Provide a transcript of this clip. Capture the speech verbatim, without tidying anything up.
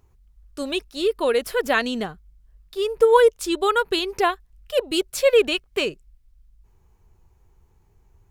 তুমি কি করেছো জানি না, কিন্তু ওই চিবনো পেনটা কি বিচ্ছিরি দেখতে!